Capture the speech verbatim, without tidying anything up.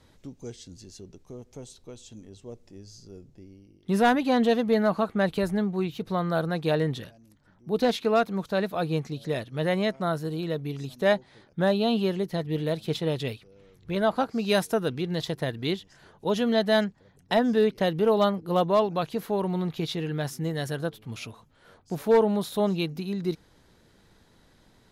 Nizami Gəncəvi Beynəlxalq Mərkəzinin bu iki planlarına gəlincə, bu təşkilat müxtəlif agentliklər, Mədəniyyət Naziri ilə birlikdə müəyyən yerli tədbirlər keçirəcək. Beynəlxalq miqyasda da bir neçə tədbir, o cümlədən ən böyük tədbir olan Qlobal Bakı Forumunun keçirilməsini nəzərdə tutmuşuq. Bu forumu son yeddi ildir